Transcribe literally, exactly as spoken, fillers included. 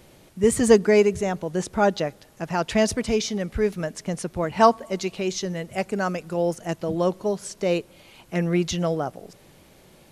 This is a great example, this project, of how transportation improvements can support health, education, and economic goals at the local, state, and regional levels.